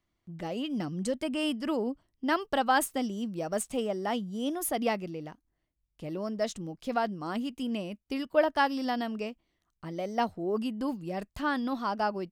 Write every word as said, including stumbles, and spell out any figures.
Guide ನಮ್ ಜೊತೆಗೇ ಇದ್ರೂ ನಮ್ ಪ್ರವಾಸ್ದಲ್ಲಿ ವ್ಯವಸ್ಥೆಯೆಲ್ಲ ಏನೂ ಸರ್ಯಾಗಿರ್ಲಿಲ್ಲ. ಕೆಲವೊಂದಷ್ಟ್ ಮುಖ್ಯವಾದ್ ಮಾಹಿತಿನೇ ತಿಳ್ಕೊಳಕ್ಕಾಗ್ಲಿಲ್ಲ ನಮ್ಗೆ, ಅಲ್ಲೆಲ್ಲ ಹೋಗಿದ್ದೂ ವ್ಯರ್ಥ ಅನ್ನೋ ಹಾಗಾಗೋಯ್ತು.